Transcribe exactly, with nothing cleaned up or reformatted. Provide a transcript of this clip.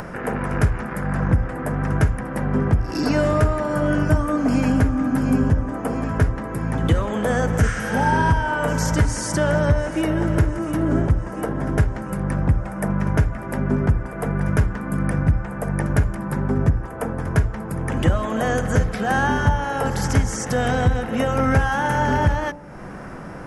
Disturb your eyes.